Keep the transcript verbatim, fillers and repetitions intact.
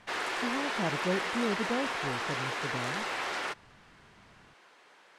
"She has had a great deal to go through," said Mister Bear.